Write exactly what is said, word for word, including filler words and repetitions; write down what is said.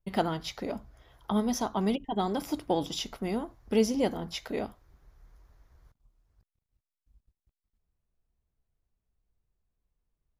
Amerika'dan çıkıyor. Ama mesela Amerika'dan da futbolcu çıkmıyor. Brezilya'dan çıkıyor.